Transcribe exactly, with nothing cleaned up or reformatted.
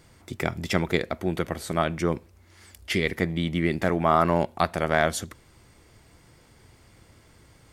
Diciamo che appunto il personaggio cerca di diventare umano attraverso